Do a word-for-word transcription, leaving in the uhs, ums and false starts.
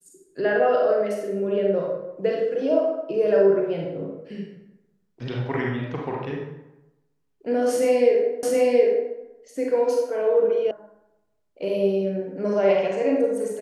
La verdad, hoy me estoy muriendo del frío y del aburrimiento. ¿Del aburrimiento por qué? No sé, no sé, estoy como súper aburrida. Eh, no sabía qué hacer, entonces